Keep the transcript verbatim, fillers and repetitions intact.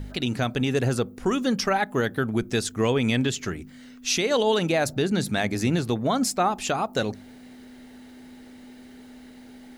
marketing company that has a proven track record with this growing industry. Shale Oil and Gas Business Magazine is the one-stop shop that'll